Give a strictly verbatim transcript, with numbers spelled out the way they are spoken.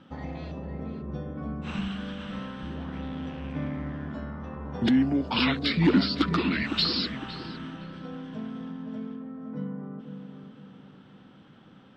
Demokratie ist Krebs.